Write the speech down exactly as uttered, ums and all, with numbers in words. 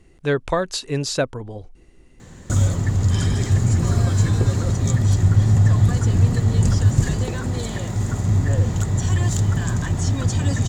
They're parts inseparable.